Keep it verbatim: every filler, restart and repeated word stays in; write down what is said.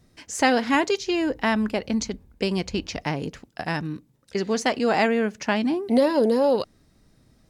So how did you um, get into being a teacher aide? Um, was that your area of training? No, no.